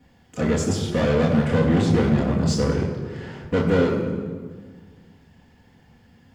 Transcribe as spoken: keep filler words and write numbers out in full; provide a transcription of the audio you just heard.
I guess this was probably eleven or twelve years ago now when I started. But the